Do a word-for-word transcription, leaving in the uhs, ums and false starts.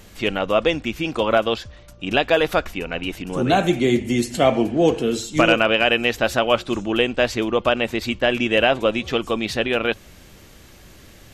a veinticinco grados y la calefacción a diecinueve. Para navegar en estas aguas turbulentas, Europa necesita liderazgo, ha dicho el comisario